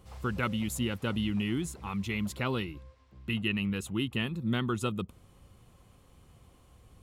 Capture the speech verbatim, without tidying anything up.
For W C F W News, I'm James Kelly. Beginning this weekend, members of the